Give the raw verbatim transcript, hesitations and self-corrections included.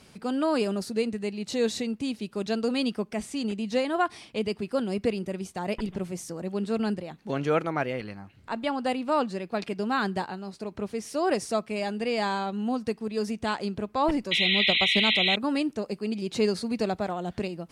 Con noi è uno studente del liceo scientifico Gian Domenico Cassini di Genova ed è qui con noi per intervistare il professore. Buongiorno Andrea. Buongiorno Maria Elena. Abbiamo da rivolgere qualche domanda al nostro professore. So che Andrea ha molte curiosità in proposito, si è molto appassionato all'argomento e quindi gli cedo subito la parola, prego.